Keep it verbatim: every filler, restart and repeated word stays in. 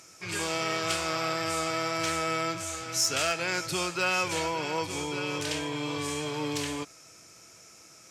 من سر تو دوا بود.